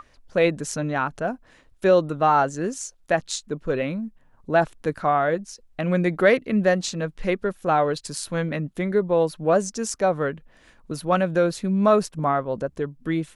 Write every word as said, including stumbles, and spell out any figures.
played the sonata, filled the vases, fetched the pudding, left the cards, and when the great invention of paper flowers to swim in finger bowls was discovered, was one of those who most marveled at their brief